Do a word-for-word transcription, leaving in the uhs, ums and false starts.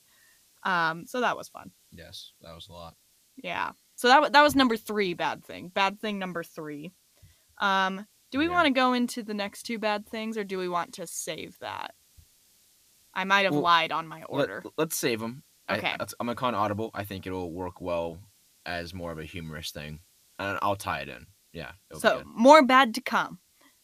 Um, so that was fun. Yes, that was a lot. Yeah. So that that was number three bad thing. Bad thing number three. Um, do we yeah. want to go into the next two bad things, or do we want to save that? I might have well, lied on my order. Let, let's save them. Okay. I, I'm going to call an audible. I think it'll work well as more of a humorous thing. And I'll tie it in. Yeah. So, more bad to come.